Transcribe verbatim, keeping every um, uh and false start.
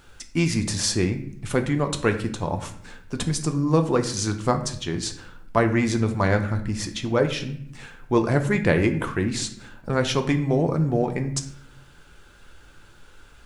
Easy to see, if I do not break it off, that Mister Lovelace's advantages, by reason of my unhappy situation, will every day increase, and I shall be more and more in